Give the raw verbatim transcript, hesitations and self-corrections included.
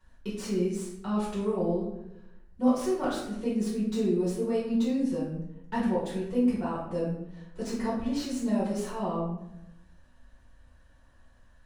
It is, after all, not so much the things we do as the way we do them, and what we think about them, that accomplishes nervous harm.